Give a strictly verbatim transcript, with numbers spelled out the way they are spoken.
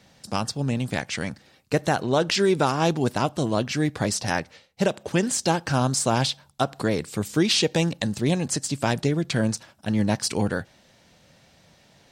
Responsible manufacturing. Get that luxury vibe without the luxury price tag. Hit up quince.com slash upgrade for free shipping and three sixty-five day returns on your next order.